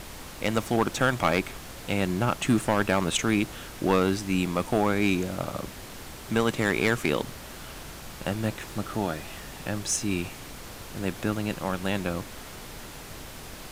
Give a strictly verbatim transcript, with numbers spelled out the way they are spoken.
and the Florida Turnpike, and not too far down the street was the McCoy uh, Military Airfield. And Mc McCoy, M C, and they're building it in Orlando.